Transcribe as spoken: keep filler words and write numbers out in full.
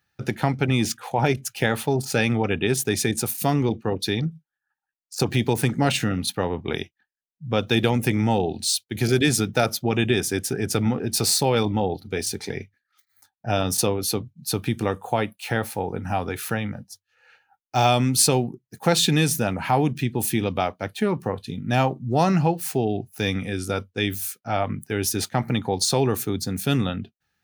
but the company is quite careful saying what it is. They say it's a fungal protein. So people think mushrooms probably, but they don't think molds, because it is a, that's what it is. It's it's a it's a soil mold basically. Uh, so so so people are quite careful in how they frame it. Um, so the question is then, how would people feel about bacterial protein? Now, one hopeful thing is that they've um, there is this company called Solar Foods in Finland